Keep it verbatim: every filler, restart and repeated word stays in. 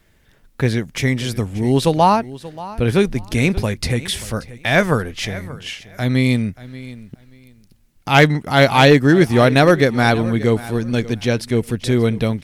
because it changes the rules a lot. But I feel like the gameplay takes forever to change. I mean, I I I agree with you. I never get mad when we go for like the Jets go for two and don't